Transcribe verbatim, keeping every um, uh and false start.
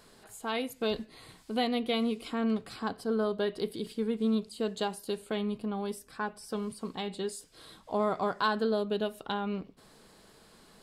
size, but then again you can cut a little bit if, if you really need to adjust the frame. You can always cut some some edges or or add a little bit of um